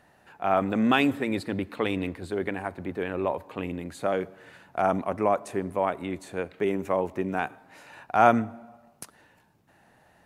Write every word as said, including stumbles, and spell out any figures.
Um, the main thing is going to be cleaning, because we're going to have to be doing a lot of cleaning. So um, I'd like to invite you to be involved in that. Um,